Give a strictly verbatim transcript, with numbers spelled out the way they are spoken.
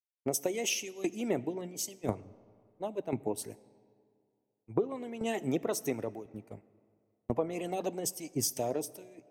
Настоящее его имя было не Семен, но об этом после. Был он у меня непростым работником, но по мере надобности и старостою,